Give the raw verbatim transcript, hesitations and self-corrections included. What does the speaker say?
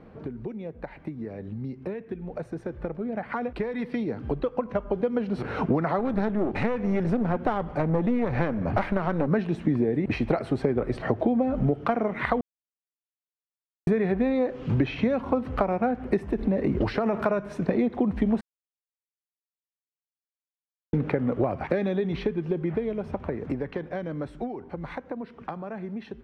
البنية التحتية المئات المؤسسات التربوية حالة كارثية، قلتها قدام مجلس ونعاودها اليوم. هذه يلزمها تعب عملية هامة. احنا عندنا مجلس وزاري باش يترأسه السيد رئيس الحكومة مقرر حول الوزاري هذايا باش ياخذ قرارات استثنائية، وان شاء الله القرارات الاستثنائية تكون في مستوى كان واضح. انا لاني شادد لا بداية لا سقية. اذا كان انا مسؤول فما حتى مشكل، اما راهي مش